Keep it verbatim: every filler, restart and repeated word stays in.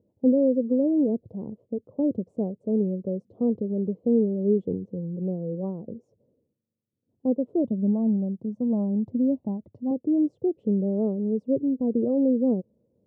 and there is a glowing epitaph that quite upsets any of those taunting and defaming allusions in The Merry Wives. At the foot of the monument is a line to the effect that the inscription thereon was written by the only one